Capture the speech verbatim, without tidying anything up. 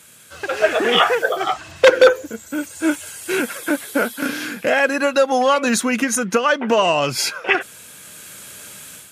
And in at number one this week, it's the Dime Bars.